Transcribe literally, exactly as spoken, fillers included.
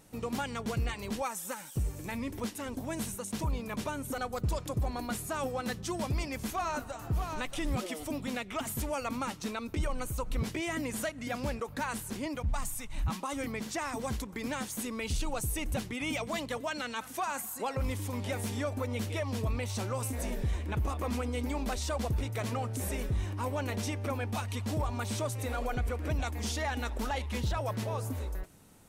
ndo maana wananiwaza. Na nipo tangu enzi za stoni na banza, na watoto kwa mama zao wanajua mini father. Na kinywa kifungwi na glasi wala maji, na mbio na soke mbia ni zaidi ya mwendo kasi. Hindo basi ambayo imejaa watu binafsi, imeishiwa sita biria wenge wana nafasi. Walo nifungia vio kwenye game wamesha losti, na papa mwenye nyumba shawa piga notisi. Hawana jipe wamebaki kuwa mashosti, na wanavyopenda kushare na kulike shawa posti.